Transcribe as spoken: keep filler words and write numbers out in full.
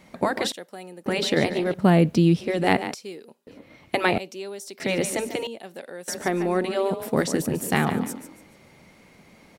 orchestra playing in the glacier, and he replied, do you hear that too? And my idea was to create a symphony of the Earth's primordial forces and sounds.